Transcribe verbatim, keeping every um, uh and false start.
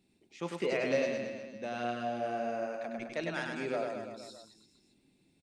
شفت اعلان ده كان بيتكلم عن ايه بقى يا يونس؟